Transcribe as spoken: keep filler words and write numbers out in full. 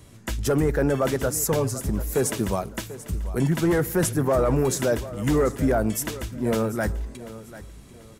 Jamaica never get a sound system festival. When people hear festival, are most like Europeans, you know, like